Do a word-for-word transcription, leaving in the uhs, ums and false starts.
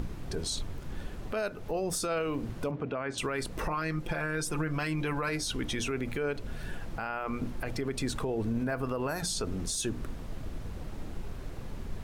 But also Dumper Dice Race, Prime Pairs, the Remainder Race, which is really good. Um, activities called Nevertheless and Super